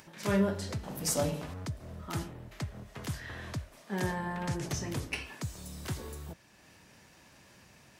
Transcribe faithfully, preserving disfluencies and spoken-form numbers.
Toilet, obviously. Hi. Um, sink.